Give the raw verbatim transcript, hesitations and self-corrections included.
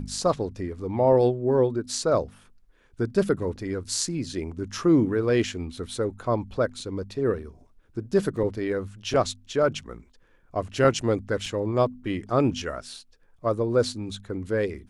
subtlety of the moral world itself, the difficulty of seizing the true relations of so complex a material, the difficulty of just judgment, of judgment that shall not be unjust, are the lessons conveyed.